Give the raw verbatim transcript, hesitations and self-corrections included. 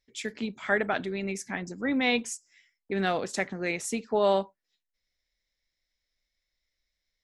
tricky part about doing these kinds of remakes, even though it was technically a sequel.